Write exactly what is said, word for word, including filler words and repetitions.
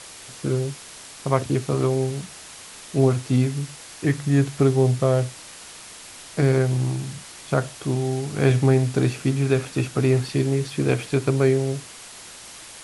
Se estava aqui a fazer um, um artigo. Eu queria te perguntar, ehm, já que tu és mãe de três filhos, deves ter experiência nisso e deves ter também um,